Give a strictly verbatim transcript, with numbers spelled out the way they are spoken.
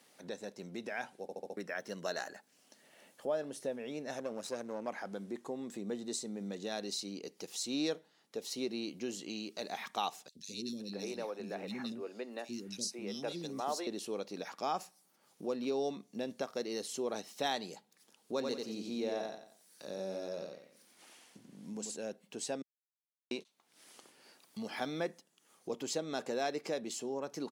محدثة بدعة وبدعة ضلالة. إخواني المستمعين، أهلا وسهلا ومرحبا بكم في مجلس من مجالس التفسير، تفسير جزء الأحقاف. انتهينا ولله الحمد والمنة في الدرس الماضي لسورة الأحقاف، واليوم ننتقل إلى السورة الثانية والتي هي تسمى محمد، وتسمى كذلك بسورة